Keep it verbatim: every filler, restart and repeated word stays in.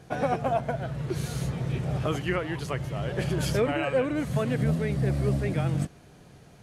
I was like, you, you're just like, sorry. It would have been, been fun if he was playing, if he was playing guns.